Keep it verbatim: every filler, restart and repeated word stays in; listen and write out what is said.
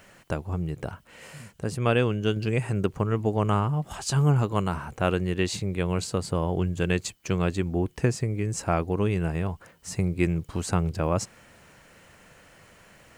있다고 합니다. 다시 말해 운전 중에 핸드폰을 보거나 화장을 하거나 다른 일에 신경을 써서 운전에 집중하지 못해 생긴 사고로 인하여 생긴 부상자와